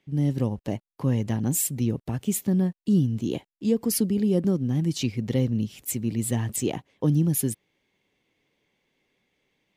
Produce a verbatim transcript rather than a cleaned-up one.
Evrope, koja je danas dio Pakistana i Indije. Iako su bili jedna od najvećih drevnih civilizacija, o njima se